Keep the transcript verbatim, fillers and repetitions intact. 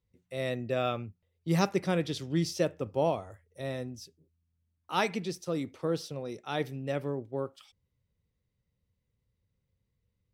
And um, you have to kind of just reset the bar. And I could just tell you personally, I've never worked